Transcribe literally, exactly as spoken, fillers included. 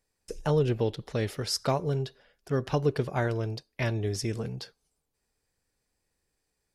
He was eligible to play for Scotland, the Republic of Ireland and New Zealand.